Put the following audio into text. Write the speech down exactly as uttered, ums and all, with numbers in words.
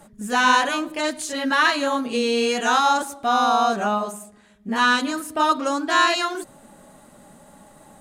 Za rękę trzymają i roz po roz na nią spoglądają.